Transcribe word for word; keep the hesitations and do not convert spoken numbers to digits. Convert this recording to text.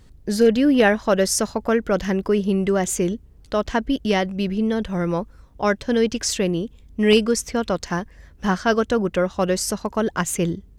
যদিও ইয়াৰ সদস্যসকল প্ৰধানকৈ হিন্দু আছিল, তথাপি ইয়াত বিভিন্ন ধৰ্ম, অৰ্থনৈতিক শ্ৰেণী, নৃগোষ্ঠীয় তথা ভাষাগত গোটৰ সদস্যসকল আছিল।